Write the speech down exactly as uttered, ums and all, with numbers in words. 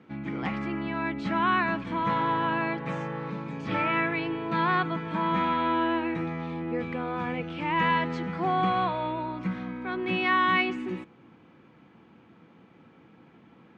collecting your jar of hearts, tearing love apart. You're gonna catch a cold from the ice and